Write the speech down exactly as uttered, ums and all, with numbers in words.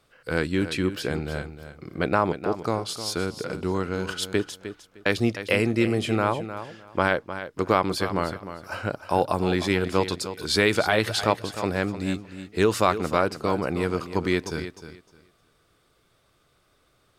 uh, YouTubes en uh, met name podcasts uh, doorgespit. Uh, Hij is niet eendimensionaal, maar we kwamen zeg maar al analyserend wel tot zeven eigenschappen van hem die heel vaak naar buiten komen en die hebben we geprobeerd te